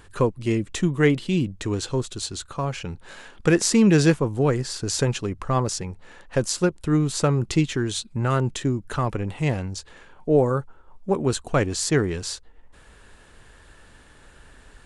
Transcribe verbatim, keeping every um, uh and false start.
Cope gave too great heed to his hostess's caution, but it seemed as if a voice, essentially promising, had slipped through some teacher's none too competent hands, or, what was quite as serious,